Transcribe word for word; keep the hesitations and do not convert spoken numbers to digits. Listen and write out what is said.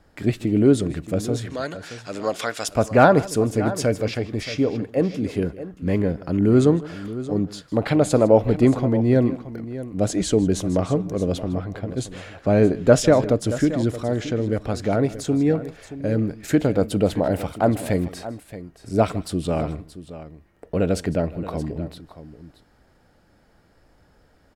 richtige Lösung gibt. Weißt du, was ich meine? Also wenn man fragt, was passt gar nicht zu uns, da gibt es halt wahrscheinlich eine schier unendliche Menge an Lösungen. Und man kann das dann aber auch mit dem kombinieren, was ich so ein bisschen mache oder was man machen kann, ist, weil das ja auch dazu führt, diese Fragestellung, wer passt gar nicht zu mir, ähm, führt halt dazu, dass man einfach anfängt, Sachen zu sagen oder dass Gedanken kommen. Und